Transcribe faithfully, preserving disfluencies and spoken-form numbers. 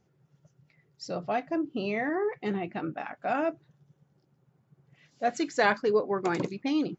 So if I come here and I come back up, that's exactly what we're going to be painting.